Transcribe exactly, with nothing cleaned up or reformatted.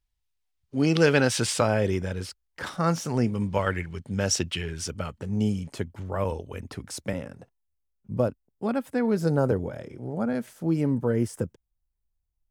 We live in a society that is constantly bombarded with messages about the need to grow and to expand. But what if there was another way? What if we embrace the